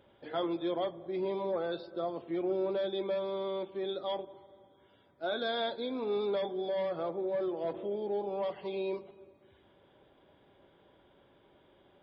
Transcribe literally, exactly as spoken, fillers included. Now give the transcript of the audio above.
بحمد ربهم ويستغفرون لمن في الأرض ألا إن الله هو الغفور الرحيم